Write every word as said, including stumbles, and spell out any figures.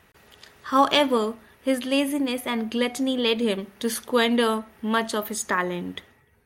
However, his laziness and gluttony led him to squander much of his talent.